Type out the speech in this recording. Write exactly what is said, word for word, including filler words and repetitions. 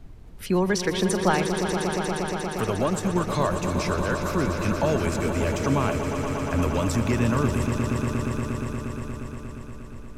Fuel restrictions apply. For the ones who work hard to ensure their crew can always go the extra mile, and the ones who get in early